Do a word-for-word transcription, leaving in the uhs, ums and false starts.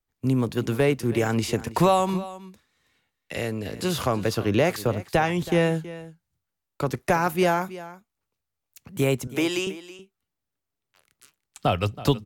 Niemand wilde weten hoe die aan die centen kwam. En uh, het was gewoon best wel relaxed. We hadden een tuintje. Ik had een cavia. Die heette Billy. Nou, dat, tot,